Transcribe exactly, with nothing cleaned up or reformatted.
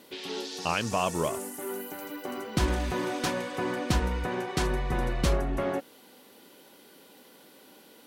I'm Bob Ruff.